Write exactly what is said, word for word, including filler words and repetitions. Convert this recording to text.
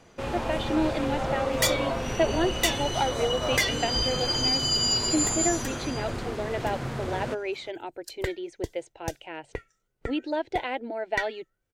Professional in West Valley City that wants to help our real estate investor listeners, consider reaching out to learn about collaboration opportunities with this podcast. We'd love to add more value